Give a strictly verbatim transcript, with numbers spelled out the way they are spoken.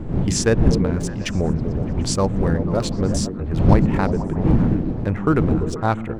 He set his mass each morning, himself wearing vestments and his white habit beneath, and heard a mass after.